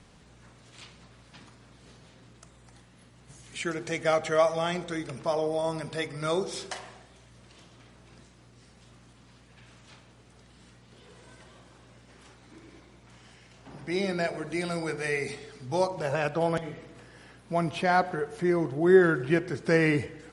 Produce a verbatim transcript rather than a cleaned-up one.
Be sure to take out your outline so you can follow along and take notes. Being that we're dealing with a book that has only one chapter, it feels weird yet to stay